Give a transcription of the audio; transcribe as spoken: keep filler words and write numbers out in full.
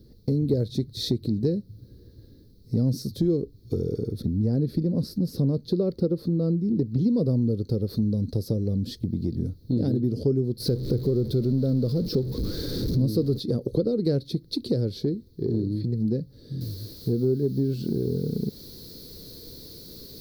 en gerçekçi şekilde yansıtıyor e, film. Yani film aslında sanatçılar tarafından değil de bilim adamları tarafından tasarlanmış gibi geliyor. Hı-hı. Yani bir Hollywood set dekoratöründen daha çok NASA'da, yani o kadar gerçekçi ki her şey e, filmde ve böyle bir e,